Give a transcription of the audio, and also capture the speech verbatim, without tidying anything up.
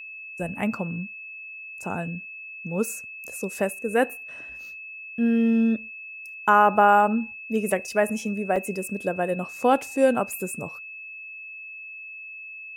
sein Einkommen zahlen muss. Das ist so festgesetzt. Aber wie gesagt, ich weiß nicht, inwieweit sie das mittlerweile noch fortführen, ob es das noch